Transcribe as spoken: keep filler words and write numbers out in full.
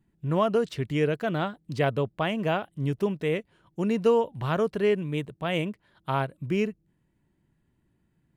ᱱᱚᱣᱟ ᱫᱚ ᱪᱷᱟᱹᱴᱭᱟᱹᱨ ᱟᱠᱟᱱᱟ ᱡᱟᱫᱚᱵᱽ ᱯᱟᱭᱮᱝ ᱟᱜ ᱧᱩᱛᱩᱢ ᱛᱮ, ᱩᱱᱤ ᱫᱚ ᱵᱷᱟᱨᱚᱛ ᱨᱮᱱ ᱢᱤᱫ ᱯᱟᱭᱮᱝ ᱟᱨ ᱵᱤᱨ